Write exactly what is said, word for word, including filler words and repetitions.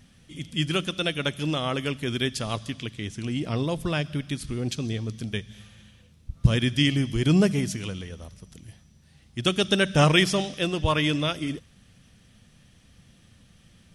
ഇതിലൊക്കെ തന്നെ കിടക്കുന്ന ആളുകൾക്കെതിരെ ചാർത്തിയിട്ടുള്ള കേസുകൾ ഈ അൺലോഫുൾ ആക്ടിവിറ്റീസ് പ്രിവെൻഷൻ നിയമത്തിൻ്റെ പരിധിയിൽ വരുന്ന കേസുകളല്ലേ യഥാർത്ഥത്തിൽ. ഇതൊക്കെ തന്നെ ടെററിസം എന്ന് പറയുന്ന ഈ